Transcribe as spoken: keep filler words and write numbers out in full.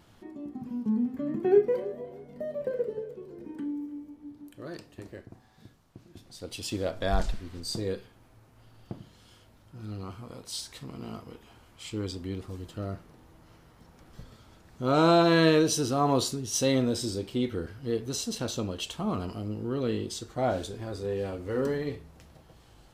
All right, take care. Just let you see that back if you can see it. I don't know how that's coming out, but sure is a beautiful guitar. Uh, this is almost saying this is a keeper. It, this just has so much tone. I'm, I'm really surprised. It has a uh, very